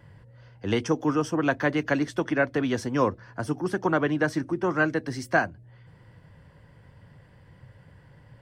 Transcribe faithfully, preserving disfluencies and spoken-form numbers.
El hecho ocurrió sobre la calle Calixto Quirarte Villaseñor, a su cruce con avenida Circuito Real de Tezistán.